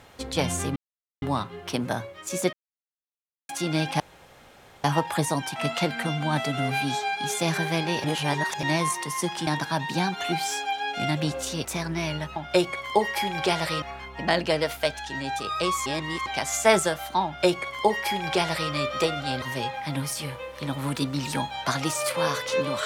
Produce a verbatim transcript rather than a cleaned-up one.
Jess et moi, Kimber, si cette destinée a représenté que quelques mois de nos vies, il s'est révélé le genèse de ce qui viendra bien plus, une amitié éternelle, et aucune galerie. Et malgré le fait qu'il n'était estimé qu'à seize francs et qu'aucune galerie n'est daigné lever à nos yeux, il en vaut des millions par l'histoire qu'il nous